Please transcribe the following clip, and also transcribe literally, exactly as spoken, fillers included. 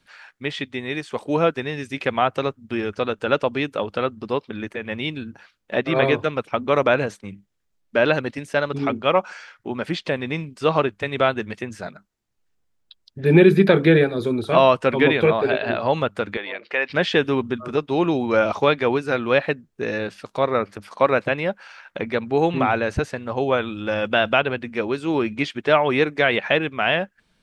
مش دينيريس واخوها. دينيريس دي كان معاها ثلاث بي... ثلاثه بيض او ثلاث بيضات من التنانين قديمه جدا اه. متحجره بقالها سنين، بقالها مئتين سنه مم. متحجره، ومفيش تنانين ظهرت تاني بعد ال مئتين سنه. دينيريس دي تارجيريان اظن، صح؟ اه هم تارجيريان، بتوع اه ه- ه- التنانين. هم التارجيريان. كانت ماشيه دو- آه. بالبيضات دول، واخوها جوزها لواحد آه، في قاره في قاره تانية جنبهم، مم. على اساس ان هو ال- ب- بعد ما تتجوزوا الجيش بتاعه يرجع يحارب معاه